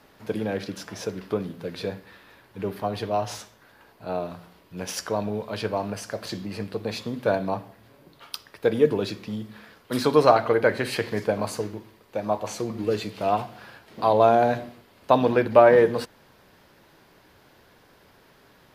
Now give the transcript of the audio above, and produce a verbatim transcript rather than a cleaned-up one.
který ne vždycky se vyplní. Takže doufám, že vás uh, nesklamu a že vám dneska přiblížím to dnešní téma, který je důležitý. Oni jsou to základy, takže všechny téma jsou, témata jsou důležitá, ale ta modlitba je jedno